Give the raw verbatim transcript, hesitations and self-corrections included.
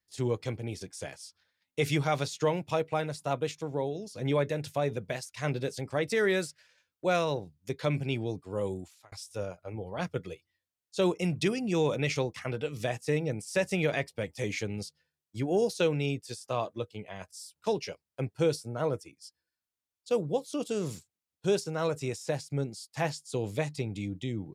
to a company's success. If you have a strong pipeline established for roles and you identify the best candidates and criterias, well, the company will grow faster and more rapidly. So in doing your initial candidate vetting and setting your expectations, you also need to start looking at culture and personalities. So what sort of personality assessments, tests, or vetting do you do